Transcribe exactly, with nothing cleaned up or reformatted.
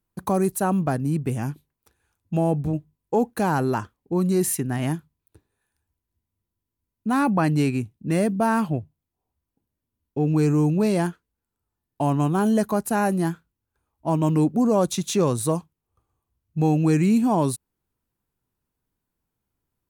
mmekọrịta mba na ibe ha ma ọ bụ oke ala onye si na ya, n'agbanyeghị na ebe ahụ o nwere onwe ya, ọ nọ na nlekọta anya, ọ nọ n'okpuru ọchịchị ọzọ, ma o nwere ihe ọzọ